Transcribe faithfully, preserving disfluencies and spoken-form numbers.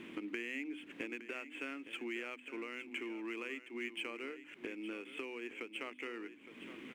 beings, and in that sense we have to learn to relate to each other. And uh, so if a charter